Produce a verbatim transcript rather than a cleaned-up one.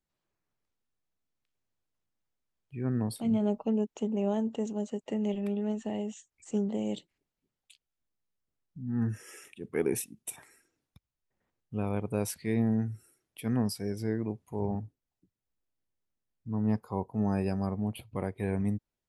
Yo no sé. Mañana cuando te levantes vas a tener mil mensajes sin leer. Mm, qué perecita. La verdad es que yo no sé, ese grupo no me acabó como de llamar mucho para quererme